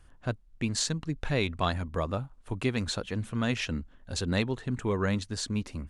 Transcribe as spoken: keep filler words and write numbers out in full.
had been simply paid by her brother for giving such information as enabled him to arrange this meeting.